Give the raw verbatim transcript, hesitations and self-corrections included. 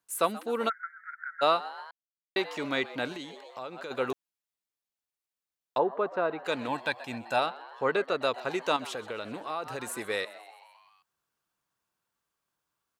ಸಂಪೂರ್ಣ ಕ್ಯುಮೈಟ್ನಲ್ಲಿ ಅಂಕಗಳು ಔಪಚಾರಿಕ ನೋಟಕ್ಕಿಂತ ಹೊಡೆತದ ಫಲಿತಾಂಶಗಳನ್ನು ಆಧರಿಸಿವೆ.